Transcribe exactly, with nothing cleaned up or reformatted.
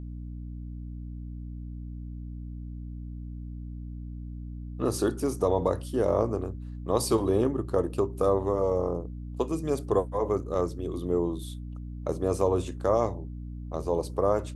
Na certeza, dá uma baqueada, né? Nossa, eu lembro, cara, que eu tava. Todas as minhas provas, as, mi- os meus, as minhas aulas de carro, as aulas práticas,